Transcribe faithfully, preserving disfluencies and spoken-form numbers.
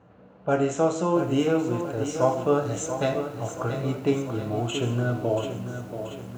but it also deals with the softer aspect of creating emotional bonds.